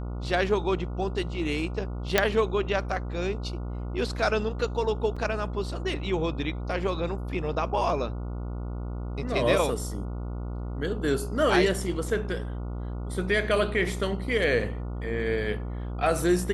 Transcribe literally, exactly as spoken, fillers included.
já jogou de ponta direita, já jogou de atacante, e os caras nunca colocou o cara na posição dele. E o Rodrigo tá jogando o fino da bola. Entendeu? Nossa, sim. Meu Deus. Não, Aí... e assim, você tem, você tem aquela questão que é, é... às vezes tem